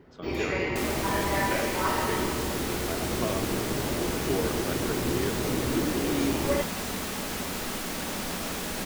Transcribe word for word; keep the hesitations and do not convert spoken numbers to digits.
So I'm getting that hub for electric vehicles.